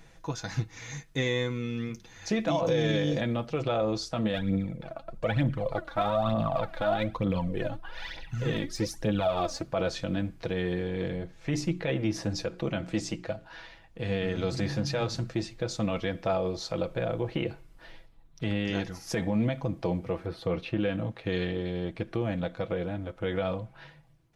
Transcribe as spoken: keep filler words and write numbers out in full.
cosas. eh, sí, no, y, eh, en otros lados también, por ejemplo, acá, acá en Colombia eh, existe la separación entre física y licenciatura en física. Eh, los licenciados en física son orientados a la pedagogía. Eh, claro. Según me contó un profesor chileno que, que tuve en la carrera, en el pregrado,